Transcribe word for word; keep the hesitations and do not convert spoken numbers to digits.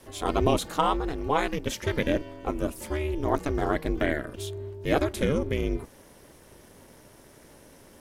which are the most common and widely distributed of the three North American bears, the other two being